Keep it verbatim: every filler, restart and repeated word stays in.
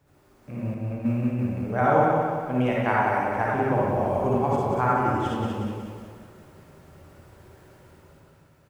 อืมแล้วมันมีอาการอะไรนะครับที่บ่งบอกคุณพ่อสุขภาพดีช่วงนี้